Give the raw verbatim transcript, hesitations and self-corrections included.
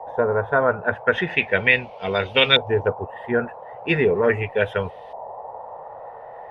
s'adreçaven específicament a les dones des de posicions ideològiques enfocades.